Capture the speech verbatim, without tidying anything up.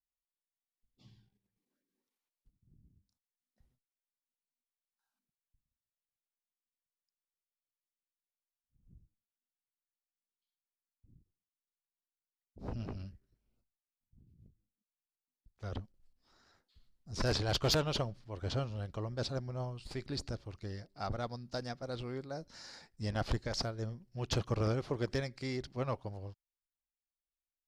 Ujú. Claro. O sea, si las cosas no son porque son, en Colombia salen buenos ciclistas porque habrá montaña para subirlas y en África salen muchos corredores porque tienen que ir, bueno, como